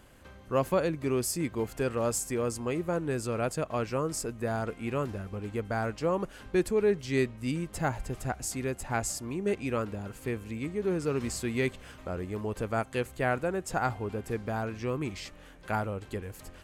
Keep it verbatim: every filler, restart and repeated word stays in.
رافائل گروسی گفته راستی آزمایی و نظارت آژانس در ایران درباره برجام به طور جدی تحت تأثیر تصمیم ایران در فوریه دو هزار و بیست و یک برای متوقف کردن تعهدات برجامیش قرار گرفت.